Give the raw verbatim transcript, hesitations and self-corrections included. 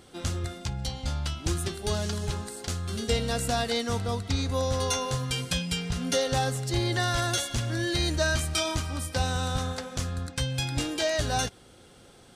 Musulmanos del Nazareno cautivo, de las chinas lindas con fustán, de la